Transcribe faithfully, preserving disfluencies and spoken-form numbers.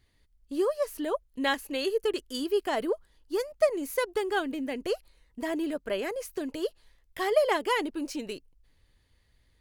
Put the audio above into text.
యుఎస్లో నా స్నేహితుడి ఈవీ కారు ఎంత నిశ్శబ్దంగా ఉండిందంటే, దానిలో ప్రయాణిస్తుంటే కలలాగా అనిపించింది.